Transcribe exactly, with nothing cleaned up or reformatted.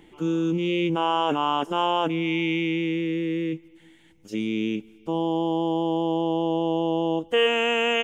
国ならざりじっと